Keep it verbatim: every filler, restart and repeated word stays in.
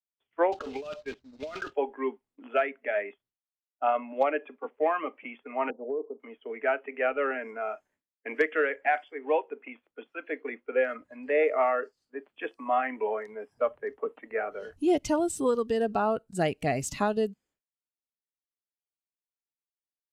Stroke of Luck, this wonderful group, Zeitgeist, um, wanted to perform a piece and wanted to work with me. So we got together, and uh, and Victor actually wrote the piece specifically for them. And they are, it's just mind-blowing, the stuff they put together. Yeah, tell us a little bit about Zeitgeist. How did